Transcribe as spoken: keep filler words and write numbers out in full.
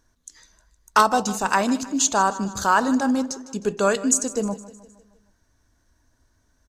Aber die Vereinigten Staaten prahlen damit, die bedeutendste Demokratie